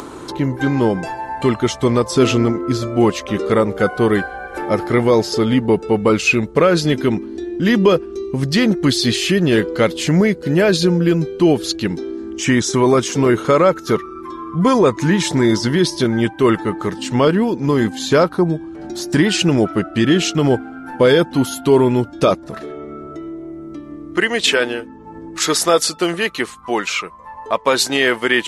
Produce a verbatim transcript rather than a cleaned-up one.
с***ским вином, только что нацеженным из бочки, кран которой открывался либо по большим праздникам, либо в день посещения корчмы князем Лентовским, чей сволочной характер был отлично известен не только корчмарю, но и всякому встречному поперечному по эту сторону татар. Примечание. В шестнадцатом веке в Польше, а позднее в Речи